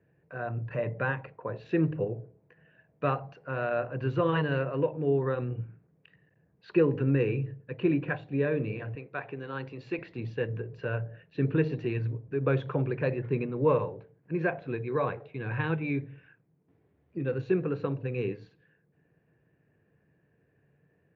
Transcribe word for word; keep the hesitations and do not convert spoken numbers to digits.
um, pared back, quite simple, but uh, a designer a lot more um, skilled than me, Achille Castiglione, I think back in the nineteen sixties, said that uh, simplicity is the most complicated thing in the world. And he's absolutely right. You know, how do you, you know, the simpler something is,